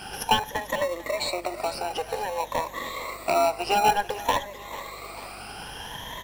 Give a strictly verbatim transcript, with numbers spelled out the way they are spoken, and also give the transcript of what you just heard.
confidence అనేది increase చేయడం కోసం అని చెప్పి మేము ఒక విజయవాడ టు